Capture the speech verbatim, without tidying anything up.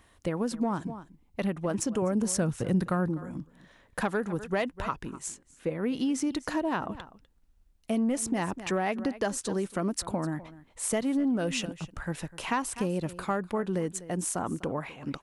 There was one. It had once adorned the sofa in the garden room, covered with red poppies, very easy to cut out. And Miss Mapp dragged it dustily from its corner, setting in motion a perfect cascade of cardboard lids and some door handles.